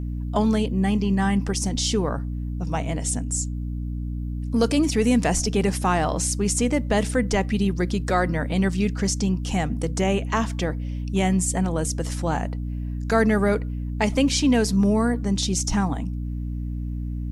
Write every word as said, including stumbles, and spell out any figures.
only ninety-nine percent sure of my innocence. Looking through the investigative files, we see that Bedford Deputy Ricky Gardner interviewed Christine Kim the day after Jens and Elizabeth fled. Gardner wrote, "I think she knows more than she's telling."